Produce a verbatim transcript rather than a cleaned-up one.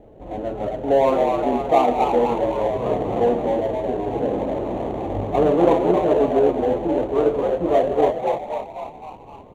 And then the floor inside the building goes to the same. On the little picture we did, you see the vertical two by four.